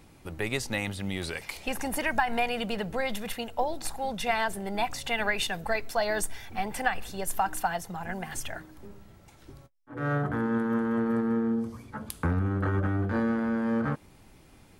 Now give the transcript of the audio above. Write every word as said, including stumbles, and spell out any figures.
the biggest names in music. He's considered by many to be the bridge between old school jazz and the next generation of great players. And tonight, he is Fox five's Modern Master.